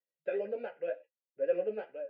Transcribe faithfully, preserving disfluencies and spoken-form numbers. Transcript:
จะลดน้ำหนักด้วยเดี๋ยวจะลดน้ำหนักด้วย